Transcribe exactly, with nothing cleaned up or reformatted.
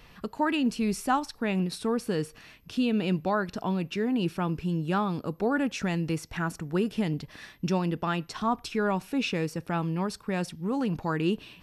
According to South Korean sources, Kim embarked on a journey from Pyongyang aboard a train this past weekend, joined by top-tier officials from North Korea's ruling party